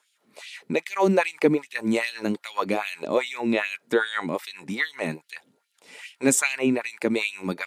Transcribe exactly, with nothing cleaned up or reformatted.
Nagkaroon na rin kami ni Daniel ng tawagan o yung uh, term of endearment. Nasanay na rin kaming mag